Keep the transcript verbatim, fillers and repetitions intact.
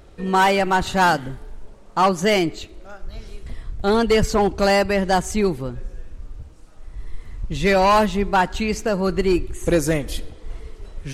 Maia Machado. Ausente. Anderson Kleber da Silva. George Batista Rodrigues. Presente.